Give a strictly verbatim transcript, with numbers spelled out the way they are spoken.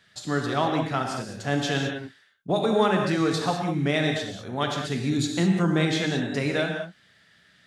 customers, they all need constant attention. What we want to do is help you manage that. We want you to use information and data